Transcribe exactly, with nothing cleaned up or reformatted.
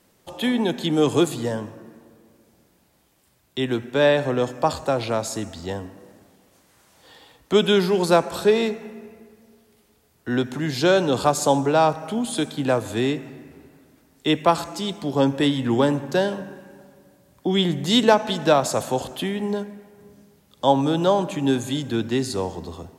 fortune qui me revient. » Et le père leur partagea ses biens. Peu de jours après, le plus jeune rassembla tout ce qu'il avait et partit pour un pays lointain où il dilapida sa fortune en menant une vie de désordre.